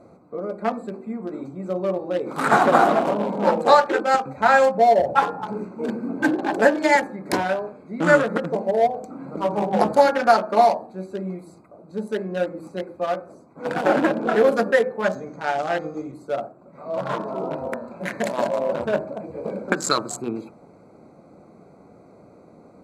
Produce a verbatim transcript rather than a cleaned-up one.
But when it comes to puberty, he's a little late. I'm talking about Kyle Ball. Let me ask you, Kyle. Do you ever hit the hole? I'm talking about golf, just so you, just so you know, you sick fucks. It was a fake question, Kyle. I already knew you suck. Good self-esteem.